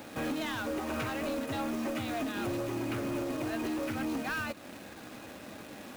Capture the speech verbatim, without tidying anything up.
Yeah, I don't even know what to say right now. And there's a bunch of guys.